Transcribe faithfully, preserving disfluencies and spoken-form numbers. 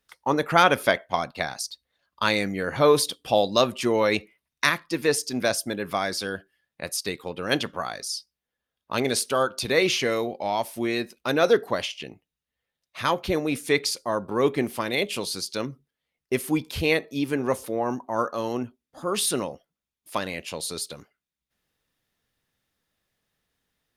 on the Crowd Effect podcast. I am your host, Paul Lovejoy, activist investment advisor at Stakeholder Enterprise. I'm going to start today's show off with another question. How can we fix our broken financial system if we can't even reform our own personal financial system?